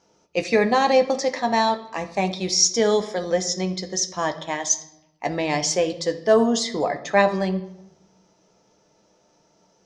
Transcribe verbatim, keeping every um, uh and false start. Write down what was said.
If you're not able to come out, I thank you still for listening to this podcast. And may I say to those who are traveling,